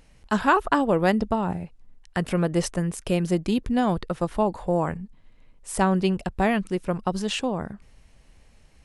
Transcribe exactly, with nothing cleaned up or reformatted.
A half hour went by, and from a distance came the deep note of a fog-horn, sounding apparently from up the shore.